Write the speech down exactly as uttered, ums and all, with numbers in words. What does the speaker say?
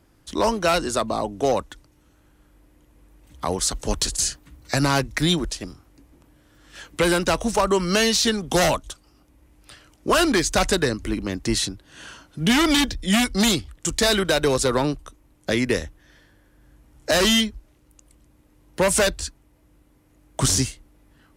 As long as it's about God, I will support it. And I agree with him. President Akufo-Addo mentioned God. When they started the implementation, do you need you me to tell you that there was a wrong ayi there? Ayi, Prophet Kusi,